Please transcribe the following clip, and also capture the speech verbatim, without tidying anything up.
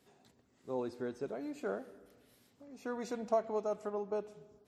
The Holy Spirit said, are you sure? Are you sure we shouldn't talk about that for a little bit?